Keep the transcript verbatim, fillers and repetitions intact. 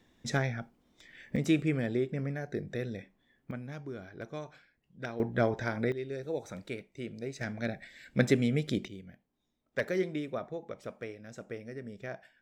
ใช่ครับจริงๆพรีเมียร์ลีกเนี่ยไม่น่าตื่นเต้นเลยมันน่าเบื่อแล้วก็เดาเดาทางได้เรื่อยๆเขาบอกสังเกตทีมได้แชมป์ก็ได้มันจะมีไม่กี่ทีมอ่ะแต่ก็ยังดีกว่าพวกแบบสเปนนะสเปนก็จะมีแค่